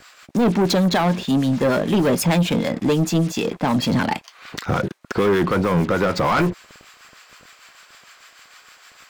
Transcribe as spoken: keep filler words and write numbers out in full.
内部征召提名的立委参选人林金杰到我们现场来。好，各位观众大家早安。